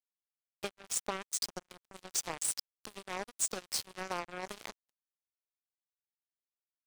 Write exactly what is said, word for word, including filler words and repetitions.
In response to the nuclear test, the United States unilaterally